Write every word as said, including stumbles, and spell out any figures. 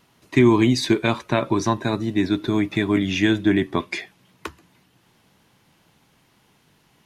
Théorie se heurta aux interdits des autorités religieuses de l'époque.